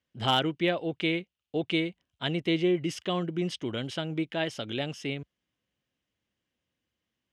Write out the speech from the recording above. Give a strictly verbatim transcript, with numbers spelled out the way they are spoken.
धा रुपया okay, okay, आनी तेजेय डिस्कावंट बीन स्टुडंट्सांक बी काय सगल्यांक सेम?